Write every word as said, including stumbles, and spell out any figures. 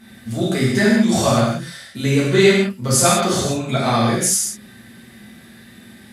והוא היתר מיוחד לייבא בשר טחון לארץ